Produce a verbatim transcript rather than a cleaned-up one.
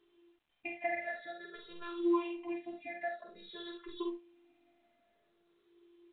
Generación de mecenas o impuestas ciertas condiciones que son